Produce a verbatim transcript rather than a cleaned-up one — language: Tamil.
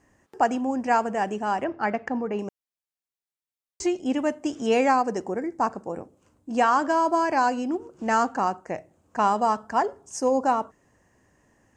பதிமூன்றாவது அதிகாரம் அடக்கமுடைமை இருபத்தி ஏழாவது குறள் பார்க்க போறோம். யாகாவாராயினும் நா காக்க காவாக்கால் சோகா